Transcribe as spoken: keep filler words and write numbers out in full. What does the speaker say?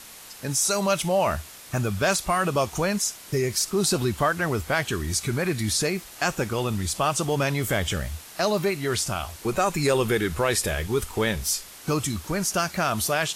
and so much more. And the best part about Quince, they exclusively partner with factories committed to safe, ethical, and responsible manufacturing. Elevate your style without the elevated price tag with Quince. Go to quince.com slash